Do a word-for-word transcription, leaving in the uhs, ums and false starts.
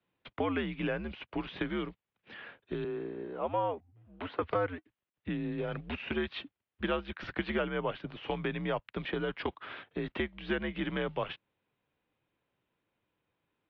Sporla ilgilendim, sporu seviyorum. Ee, ama bu sefer e, yani bu süreç birazcık sıkıcı gelmeye başladı. Son benim yaptığım şeyler çok e, tek düzene girmeye başladı.